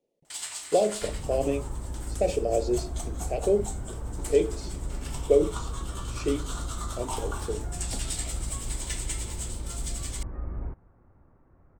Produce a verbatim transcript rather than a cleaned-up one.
Livestock farming specialises in cattle, pigs, goats, sheep and poultry.